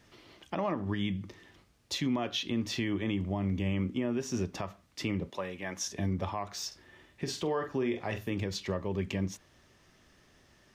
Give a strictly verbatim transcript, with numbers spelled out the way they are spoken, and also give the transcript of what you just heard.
I don't want to read too much into any one game. You know, this is a tough team to play against, and the Hawks historically, I think, have struggled against